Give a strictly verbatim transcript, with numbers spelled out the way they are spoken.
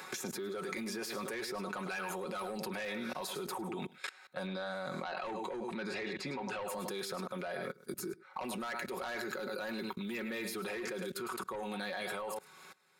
is natuurlijk dat ik in de zestig van tegenstander kan blijven voor, daar rondomheen als we het goed doen. En, uh, maar ook, ook met het hele team op de helft van de tegenstander kan blijven. Het, anders maak je toch eigenlijk uiteindelijk meer meters door de hele tijd weer terug te komen naar je eigen helft.